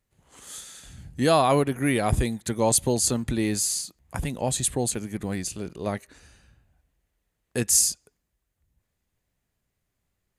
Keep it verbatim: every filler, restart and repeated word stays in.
Yeah, I would agree. I think the gospel simply is, I think R C Sproul said it a good way. He's like, it's,